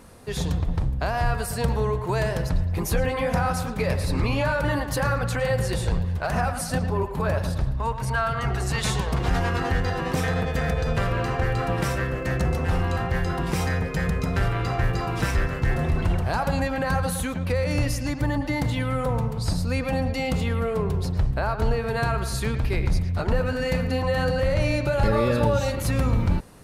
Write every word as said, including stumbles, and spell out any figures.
I have a simple request concerning your house for guests. And me, I'm in a time of transition. I have a simple request. Hope it's not an imposition. I've been living out of a suitcase, sleeping in dingy rooms, sleeping in dingy rooms. I've been living out of a suitcase. I've never lived in L A, but I've always wanted to.